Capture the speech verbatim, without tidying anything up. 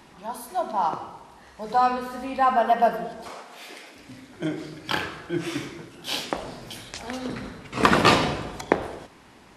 Jasnoba, oda svīrāba nebavīt.